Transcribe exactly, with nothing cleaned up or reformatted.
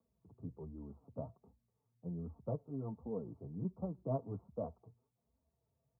people you respect. And you respect your employees. And you take that respect